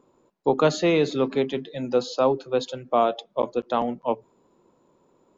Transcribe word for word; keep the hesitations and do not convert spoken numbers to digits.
Pocassset is located in the south-western part of the Town of